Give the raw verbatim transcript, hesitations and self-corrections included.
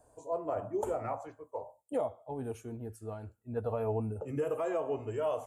Online. Julian, herzlich willkommen. Ja, auch wieder schön hier zu sein in der Dreierrunde. In der Dreierrunde, ja.